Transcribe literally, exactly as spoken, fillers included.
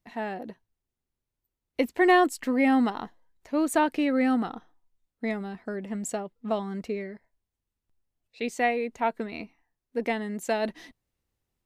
head. It's pronounced Ryoma. Tosaki Ryoma. Ryoma heard himself volunteer. Shisei Takumi, the genin said.